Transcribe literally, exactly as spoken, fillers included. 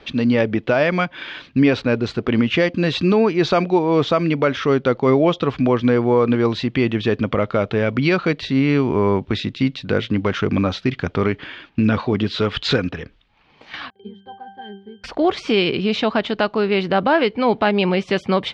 необитаемо, местная достопримечательность. Ну и сам, сам небольшой такой остров, можно его на велосипеде взять на прокат и объехать, и э, посетить даже небольшой монастырь, который находится в центре. И что касается экскурсий, еще хочу такую вещь добавить, ну, помимо, естественно, общей